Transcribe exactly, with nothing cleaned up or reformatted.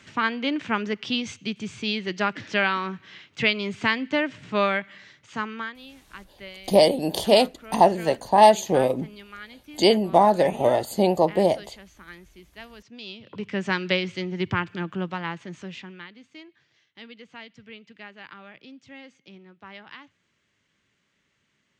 funding from the KISS D T C, the Doctoral Training Center, for some money at the... Getting kicked out of the classroom didn't bother her a single bit. That was me, because I'm based in the Department of Global Health and Social Medicine, and we decided to bring together our interests in bioethics,